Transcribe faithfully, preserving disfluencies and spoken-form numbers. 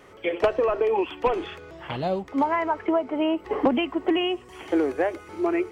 Satu lagi um sponge. Hello. Mga Maxi Wetri, Budi Kutli. Hello, Zach. Good morning.